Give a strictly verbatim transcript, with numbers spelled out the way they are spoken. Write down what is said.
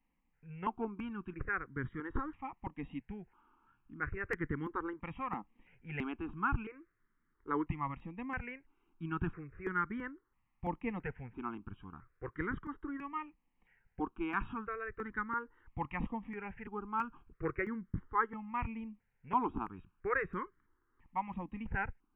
no conviene utilizar versiones alfa, porque si tú, imagínate que te montas la impresora y le metes Marlin, la última versión de Marlin, y no te funciona bien, ¿por qué no te funciona la impresora? ¿Porque la has construido mal? ¿Porque has soldado la electrónica mal? ¿Porque has configurado el firmware mal? ¿Porque hay un fallo en Marlin? No lo sabes. Por eso, vamos a utilizar